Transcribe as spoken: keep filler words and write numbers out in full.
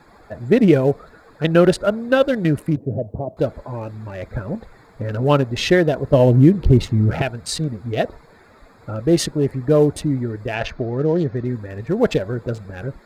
that video, I noticed another new feature had popped up on my account, and I wanted to share that with all of you in case you haven't seen it yet. Uh, basically, if you go to your dashboard or your video manager, whichever, it doesn't matter,